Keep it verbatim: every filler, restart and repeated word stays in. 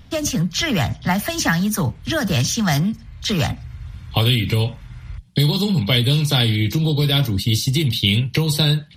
先请志远来分享一组热点新闻。志远。好的，宇宙。美国总统拜登在与中国国家主席习近平周三